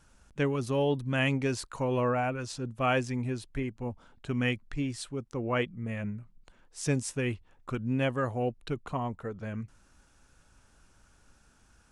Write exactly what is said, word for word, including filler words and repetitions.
There was old Mangus Coloradus advising his people to make peace with the white men, since they could never hope to conquer them.